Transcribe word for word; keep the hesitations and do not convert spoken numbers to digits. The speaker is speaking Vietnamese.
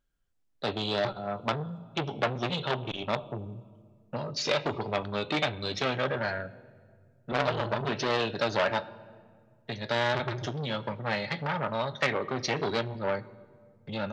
Tại vì, ờ, bắn cái vụ bắn dính hay không thì nó cùng nó sẽ phụ thuộc vào người kỹ năng người chơi nữa, nên là nếu mà có người chơi người ta giỏi thật thì người ta bắn trúng nhiều, còn cái này hack map là nó thay đổi cơ chế của game luôn rồi, như là nó